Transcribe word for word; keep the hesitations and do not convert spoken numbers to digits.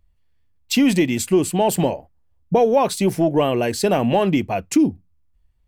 Tuesday dey slow small small, but work still full ground like say na Monday part two.